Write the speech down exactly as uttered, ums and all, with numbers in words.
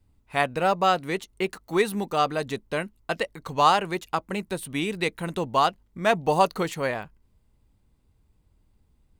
ਹੈਦਰਾਬਾਦ ਵਿੱਚ ਇੱਕ ਕੁਇਜ਼ ਮੁਕਾਬਲਾ ਜਿੱਤਣ ਅਤੇ ਅਖ਼ਬਾਰ ਵਿੱਚ ਆਪਣੀ ਤਸਵੀਰ ਦੇਖਣ ਤੋਂ ਬਾਅਦ ਮੈਂ ਬਹੁਤ ਖੁਸ਼ ਹੋਇਆ।